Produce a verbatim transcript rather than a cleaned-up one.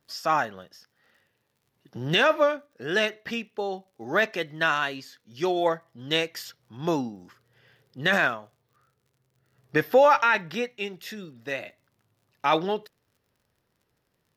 silence. Never let people recognize your next move. Now, before I get into that, I want